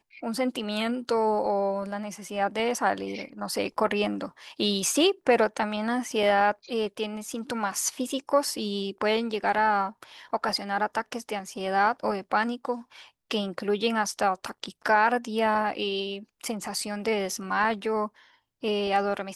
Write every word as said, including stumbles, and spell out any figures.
un sentimiento o la necesidad de salir, no sé, corriendo. Y sí, pero también la ansiedad eh, tiene síntomas físicos y pueden llegar a ocasionar ataques de ansiedad o de pánico que incluyen hasta taquicardia, eh, sensación de desmayo, eh, adormecimiento